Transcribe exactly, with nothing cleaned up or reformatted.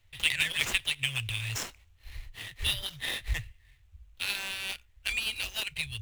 Okay, and I really accept, like, no one dies. Well, uh, I mean, a lot of people